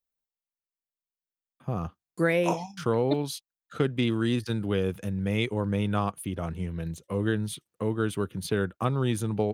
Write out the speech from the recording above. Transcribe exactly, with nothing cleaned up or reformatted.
Huh. Gray. Oh. Trolls could be reasoned with and may or may not feed on humans. Ogres ogres were considered unreasonable